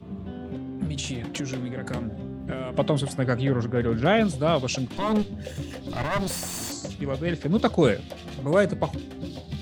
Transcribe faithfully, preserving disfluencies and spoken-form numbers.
мячи чужим игрокам. Потом, собственно, как Юра уже говорил, Giants, да, Вашингтон, Рамс, Филадельфия. Ну, такое. Бывает и похуже.